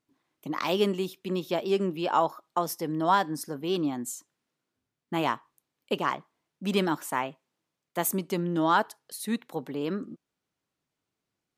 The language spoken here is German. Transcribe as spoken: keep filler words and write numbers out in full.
Denn eigentlich bin ich ja irgendwie auch aus dem Norden Sloweniens. Naja, egal, wie dem auch sei. Das mit dem Nord-Süd-Problem